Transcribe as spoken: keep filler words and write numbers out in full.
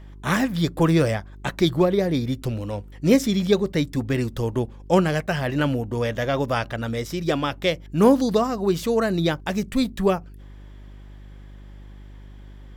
athiĩ kũrĩoya akĩigua rĩarĩ iritũ mũno. Nĩeciririe gũte itumbĩ rĩu tondũ ona gataharĩ na mũndũ wendaga gũthaka na meciria make, no thutha wa gwĩcũrania agĩtua itua